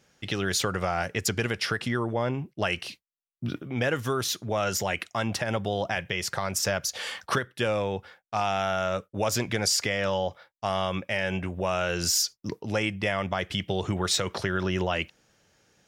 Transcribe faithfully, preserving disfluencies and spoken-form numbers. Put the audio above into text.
particular is sort of a, it's a bit of a trickier one. Like metaverse was like untenable at base concepts. Crypto uh, wasn't going to scale um, and was laid down by people who were so clearly like